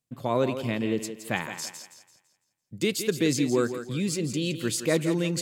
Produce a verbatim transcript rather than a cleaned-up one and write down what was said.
quality candidates fast. Ditch the busy work. Use Indeed for scheduling,